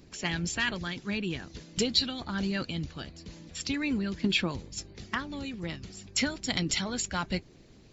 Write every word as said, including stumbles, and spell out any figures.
X M satellite radio, digital audio input, steering wheel controls, alloy rims, tilt and telescopic